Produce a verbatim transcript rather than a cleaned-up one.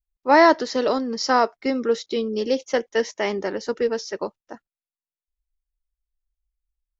Vajadusel on saab kümblustünni lihtsalt tõsta endale sobivasse kohta.